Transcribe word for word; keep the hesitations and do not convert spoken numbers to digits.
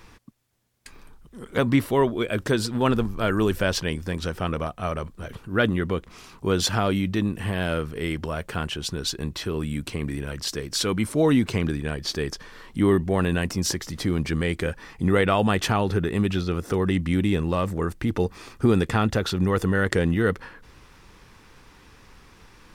Uh, before, because one of the uh, really fascinating things I found about out of, I read in your book was how you didn't have a black consciousness until you came to the United States. So before you came to the United States, you were born in nineteen sixty-two in Jamaica, and you write, all my childhood images of authority, beauty, and love were of people who, in the context of North America and Europe,